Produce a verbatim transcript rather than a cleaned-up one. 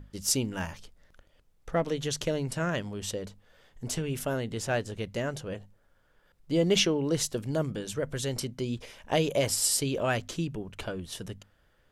it seemed like. "Probably just killing time," Wu said, "until he finally decides to get down to it." The initial list of numbers represented the A S C I keyboard codes for the